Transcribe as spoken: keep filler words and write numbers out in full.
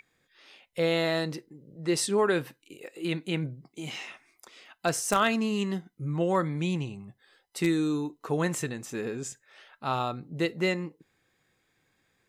And this sort of in, in, assigning more meaning to coincidences um, that then